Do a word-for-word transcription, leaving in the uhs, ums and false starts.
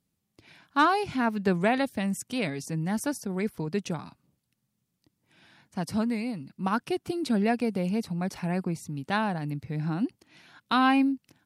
I have the relevant skills necessary for the job. 자, 저는 마케팅 전략에 대해 정말 잘 알고 있습니다. 라는 표현. I'm